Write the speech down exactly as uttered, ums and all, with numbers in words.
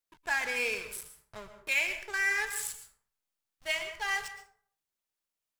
studies. Okay, class? Then class,